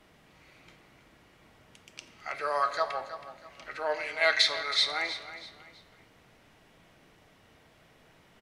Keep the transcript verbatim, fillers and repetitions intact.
I draw a couple, I draw me an X on this thing.